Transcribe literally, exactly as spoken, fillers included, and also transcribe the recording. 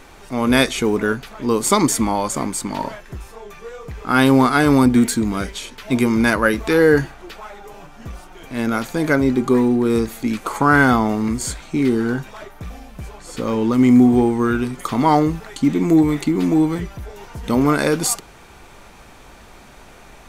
on that shoulder. A little something small, something small. I ain't want I ain't want to do too much. And give him that right there. And I think I need to go with the crowns here. So let me move over to, come on, keep it moving, keep it moving. Don't want to add the